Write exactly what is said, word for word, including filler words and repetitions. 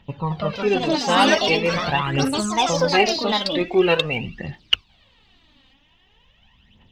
È con profilo dorsale e ventrale, convesso specularmente.